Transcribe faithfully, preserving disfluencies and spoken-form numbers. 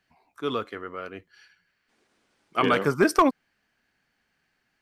Good luck, everybody. I'm yeah. like, because this don't